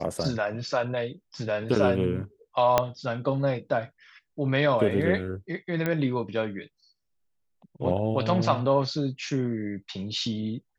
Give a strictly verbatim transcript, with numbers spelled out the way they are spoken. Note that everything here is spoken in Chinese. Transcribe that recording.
指南山那指南山啊，指南宫那一带，我没有哎、欸，因为因为因为那边离我比较远。我、哦、我通常都是去平溪